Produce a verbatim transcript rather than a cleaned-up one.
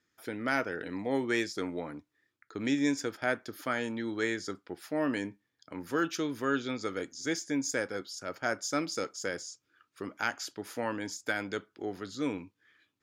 and matter in more ways than one. Comedians have had to find new ways of performing, and virtual versions of existing setups have had some success, from acts performing stand-up over Zoom.